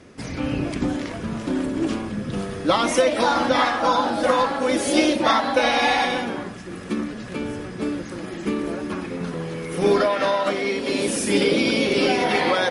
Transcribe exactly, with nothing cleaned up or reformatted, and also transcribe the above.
La seconda contro cui si batté furono i missili.